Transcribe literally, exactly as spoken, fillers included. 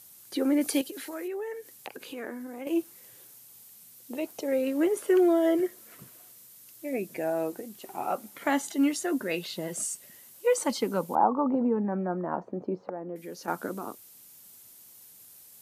Do you want me to take it for you, Win? Look here, ready? Victory. Winston won. Here you go. Good job. Preston, you're so gracious. You're such a good boy. I'll go give you a num-num now since you surrendered your soccer ball.